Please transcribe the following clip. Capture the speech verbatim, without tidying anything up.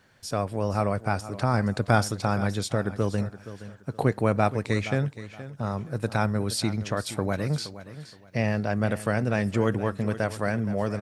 myself, well, how do I pass the time? And to pass the time, I just started building a quick web application. Um, at the time, it was seating charts for weddings. And I met a friend, and I enjoyed working with that friend more than